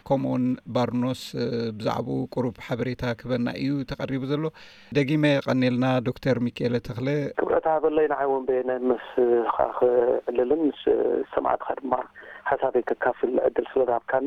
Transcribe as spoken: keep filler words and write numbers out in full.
كمون بارنوس بزعبو قروب حبريتا كبنا ايو تقريبا زلو دقيمة قنيلنا دكتور ميكيل تخلي كبرت هذا اللي نعاون بين مس خاخ اللي مس سمعت خدمة حسابي ككافل أدل سلطة كان